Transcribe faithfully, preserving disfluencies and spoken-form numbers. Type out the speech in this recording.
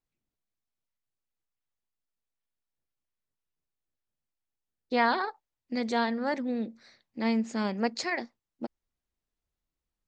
क्या? न जानवर हूं, न इंसान, मच्छर।